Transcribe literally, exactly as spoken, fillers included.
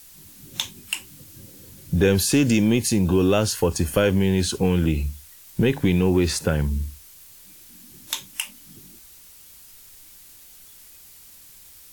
Dem say the meeting go last forty-five minutes only. Make we no waste time.